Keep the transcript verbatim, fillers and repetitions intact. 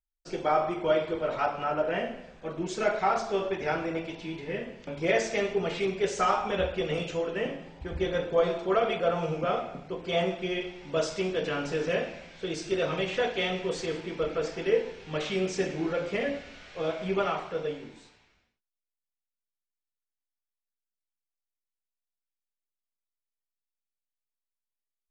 उसके बाद भी कॉइल के ऊपर हाथ ना लगाएं। और दूसरा खास तौर पे ध्यान देने की चीज है, गैस कैन को मशीन के साथ में रख के नहीं छोड़ दें, क्योंकि अगर कॉइल थोड़ा भी गर्म होगा तो कैन के बस्टिंग का चांसेस है। तो इसके लिए हमेशा कैन को सेफ्टी पर्पस के लिए मशीन से दूर रखें इवन आफ्टर द यूज।